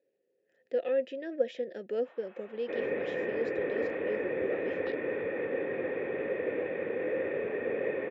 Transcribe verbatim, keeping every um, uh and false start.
The original version above will probably give much feels to those of you who grew up with it.